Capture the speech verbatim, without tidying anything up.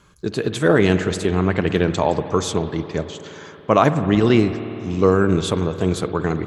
It's it's very interesting. I'm not gonna get into all the personal details, but I've really learned some of the things that we're gonna be